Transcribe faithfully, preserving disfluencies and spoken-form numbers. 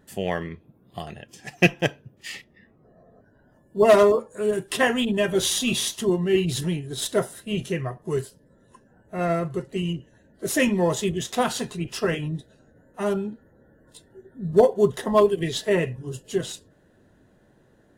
form on it. Well, uh, Terry never ceased to amaze me, the stuff he came up with. Uh, but the, the thing was, he was classically trained, and what would come out of his head was just